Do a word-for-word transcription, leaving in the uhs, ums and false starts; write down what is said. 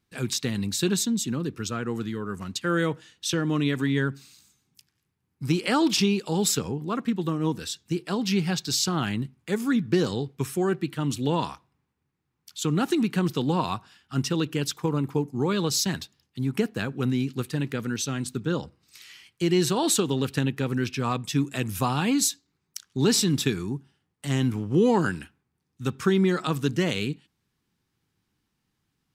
outstanding citizens. You know, they preside over the Order of Ontario ceremony every year. The L G also, a lot of people don't know this, the L G has to sign every bill before it becomes law. So nothing becomes the law until it gets, quote unquote, royal assent. And you get that when the lieutenant governor signs the bill. It is also the lieutenant governor's job to advise, listen to, and warn the premier of the day